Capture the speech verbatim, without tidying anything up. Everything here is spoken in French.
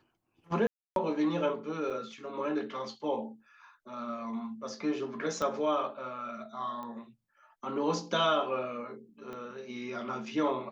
Je voudrais revenir un peu sur le moyen de transport, euh, parce que je voudrais savoir euh, en, en Eurostar euh, euh, et en avion,